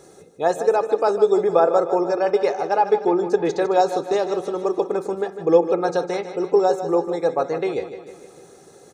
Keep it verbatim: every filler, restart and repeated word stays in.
Guys अगर आपके पास भी कोई भी बार बार कॉल कर रहा है, ठीक है, अगर आप भी कॉलिंग से डिस्टर्ब गाइस होते हैं, अगर उस नंबर को अपने फोन में ब्लॉक करना चाहते हैं, बिल्कुल गाइस ब्लॉक नहीं कर पाते हैं, ठीक है।